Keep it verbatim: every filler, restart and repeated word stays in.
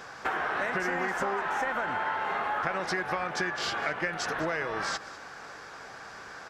Pretty lethal. Seven. Penalty advantage against Wales.